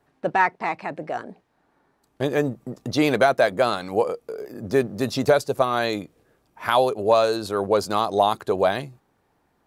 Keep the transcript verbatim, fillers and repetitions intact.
the backpack had the gun. And, and Jean, about that gun, what, did, did she testify how it was or was not locked away?